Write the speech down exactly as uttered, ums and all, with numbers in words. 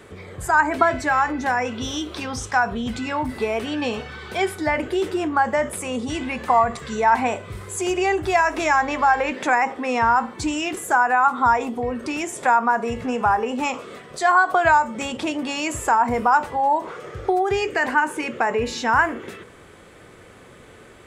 साहिबा जान जाएगी कि उसका वीडियो गैरी ने इस लड़की की मदद से ही रिकॉर्ड किया है। सीरियल के आगे आने वाले ट्रैक में आप ढेर सारा हाई वोल्टेज ड्रामा देखने वाले हैं, जहां पर आप देखेंगे साहिबा को पूरी तरह से परेशान